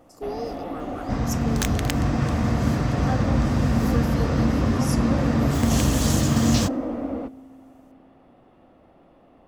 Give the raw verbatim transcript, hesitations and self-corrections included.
school or we're homeschooling, if we're feeling